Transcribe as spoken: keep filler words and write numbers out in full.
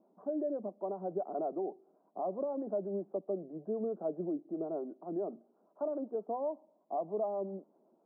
할례를 받거나 하지 않아도 아브라함이 가지고 있었던 믿음을 가지고 있기만 하면 하나님께서 아브라함